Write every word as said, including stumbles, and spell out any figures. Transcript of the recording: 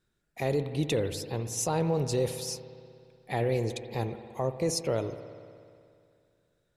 Added guitars and Simon Jeffes arranged an orchestral.